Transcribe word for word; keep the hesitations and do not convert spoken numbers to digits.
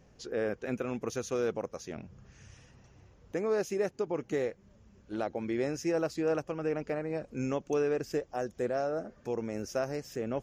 eh, entra en un proceso de deportación. Tengo que decir esto porque la convivencia de la ciudad de Las Palmas de Gran Canaria no puede verse alterada por mensajes xenófobos